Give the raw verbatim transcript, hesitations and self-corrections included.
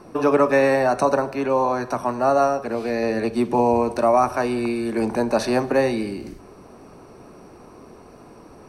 Yo creo que ha estado tranquilo esta jornada, creo que el equipo trabaja y lo intenta siempre y